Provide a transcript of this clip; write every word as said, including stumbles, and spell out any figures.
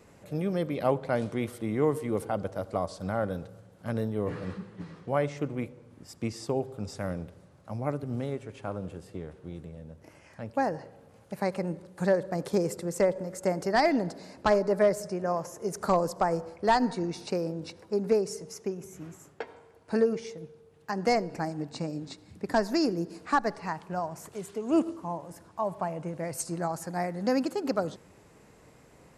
Can you maybe outline briefly your view of habitat loss in Ireland and in Europe, and why should we be so concerned, and what are the major challenges here really in it? Thank you. Well, if I can put out my case to a certain extent, in Ireland, biodiversity loss is caused by land use change, invasive species, pollution, and then climate change. Because really, habitat loss is the root cause of biodiversity loss in Ireland. Now, we can think about